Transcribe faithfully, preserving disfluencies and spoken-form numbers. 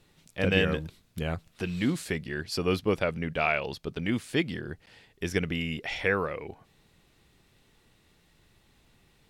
And That'd then yeah. the new figure, so those both have new dials, but the new figure is going to be Harrow.